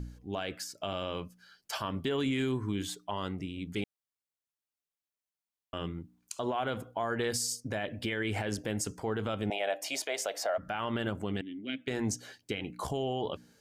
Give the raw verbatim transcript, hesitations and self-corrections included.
likes of Tom Bilyeu, who's on the Van um, a lot of artists that Gary has been supportive of in the N F T space, like Sarah Bauman of Women in Weapons, Danny Cole of